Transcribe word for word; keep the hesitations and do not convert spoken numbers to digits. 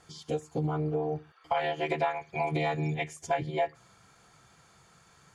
Das Kommando. Eure Gedanken werden extrahiert.